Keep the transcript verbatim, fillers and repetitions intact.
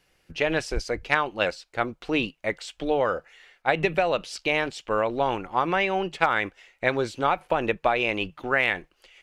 Genesis, Accountless, Complete, Explorer. I developed ScanSpur alone on my own time and was not funded by any grant.